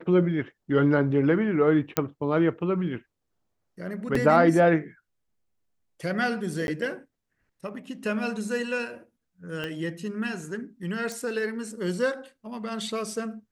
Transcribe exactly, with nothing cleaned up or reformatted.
yapılabilir, yönlendirilebilir, öyle çalışmalar yapılabilir. Yani bu Ve daha ileri temel düzeyde, tabii ki temel düzeyle e, yetinmezdim. Üniversitelerimiz özerk ama ben şahsen